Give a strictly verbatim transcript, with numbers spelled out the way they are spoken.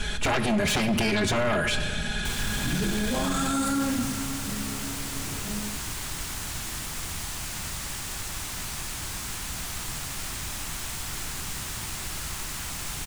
dragging the same gate as ours.